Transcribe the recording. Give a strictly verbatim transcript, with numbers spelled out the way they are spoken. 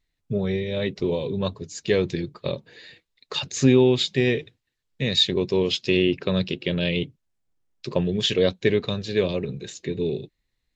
もう エーアイ とはうまく付き合うというか、活用して、ね、仕事をしていかなきゃいけないとかもむしろやってる感じではあるんですけど、